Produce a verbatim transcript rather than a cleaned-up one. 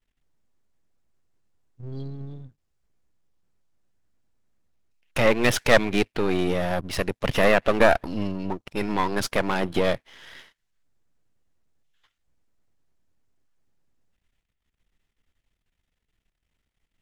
Hmm, kayak nge-scam gitu, iya. Bisa dipercaya atau enggak? Hmm, mungkin mau nge-scam aja.